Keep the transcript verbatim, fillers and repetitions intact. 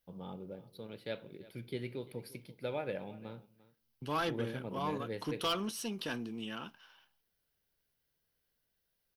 Ama abi ben sonra şey yap Türkiye'deki o toksik kitle var ya onunla Vay be, uğraşamadım yani valla Vestek. kurtarmışsın kendini ya.